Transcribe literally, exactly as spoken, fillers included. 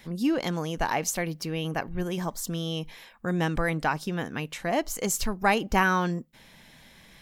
from you, Emily, that I've started doing that really helps me remember and document my trips is to write down